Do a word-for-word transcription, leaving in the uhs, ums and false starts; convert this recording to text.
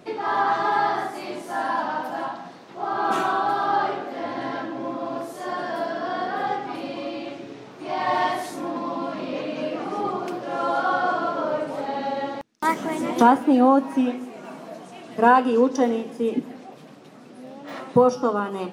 Časni oci, dragi učenici, poštovane